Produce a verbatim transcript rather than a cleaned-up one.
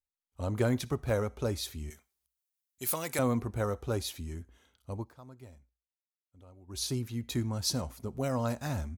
I'm going to prepare a place for you. If I go and prepare a place for you, I will come again, and I will receive you to myself, that where I am,